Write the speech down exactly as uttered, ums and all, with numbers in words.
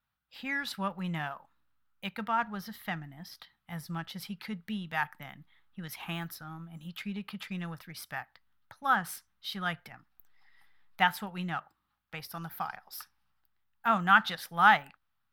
Here's what we know. Ichabod was a feminist, as much as he could be back then. He was handsome, and he treated Katrina with respect. Plus, she liked him. That's what we know, based on the files. Oh, not just like,